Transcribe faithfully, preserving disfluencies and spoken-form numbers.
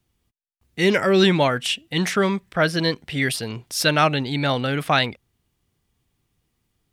In early March, Interim President Pearson sent out an email notifying